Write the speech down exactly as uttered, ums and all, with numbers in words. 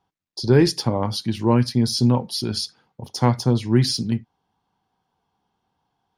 Today's task is writing a synopsis of Tata's recently